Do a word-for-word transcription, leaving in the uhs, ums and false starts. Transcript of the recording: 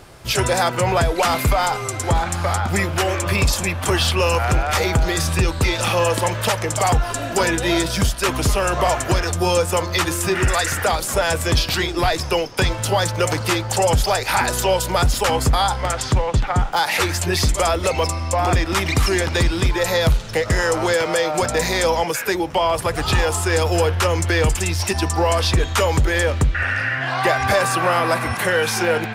Trigger happen, I'm like Wi-Fi. Wi-Fi. We want peace, we push love. Them pavements still get hugs. I'm talking about what it is, you still concerned about what it was. I'm in the city like stop signs and street lights. Don't think twice, never get crossed like hot sauce. My sauce hot. My sauce hot. I hate snitches, but I love my when they leave the crib, they leave the half. And everywhere, man, what the hell? I'ma stay with bars like a jail cell or a dumbbell. Please get your bra, she a dumbbell. Got passed around like a carousel.